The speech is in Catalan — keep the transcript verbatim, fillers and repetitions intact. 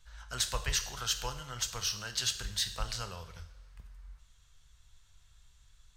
Els papers corresponen als personatges principals de l'obra.